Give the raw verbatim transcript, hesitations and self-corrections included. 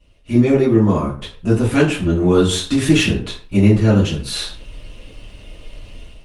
He merely remarked that the Frenchman was deficient in intelligence.